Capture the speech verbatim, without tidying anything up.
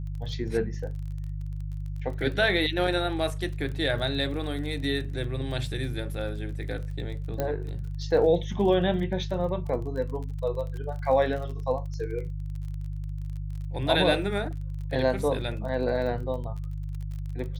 Maçı izlediyse. Çok kötü. Kötü aga, yeni oynanan basket kötü ya. Ben LeBron oynuyor diye LeBron'un maçları izliyorum sadece, bir tek artık emekli olacak yani, diye. İşte old school oynayan birkaç tane adam kaldı. LeBron bunlardan biri. Ben Kawhi Leonard'ı falan da seviyorum. Onlar ama elendi mi? Elendi, on, elendi. elendi onlar. Clippers